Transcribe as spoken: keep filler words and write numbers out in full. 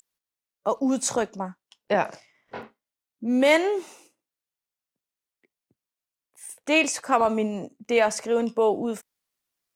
at udtrykke mig. Ja. Men dels kommer min, det at skrive en bog ud